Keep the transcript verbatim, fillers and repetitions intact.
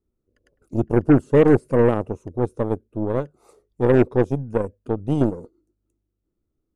Il propulsore installato su questa vettura era un cosiddetto Dino.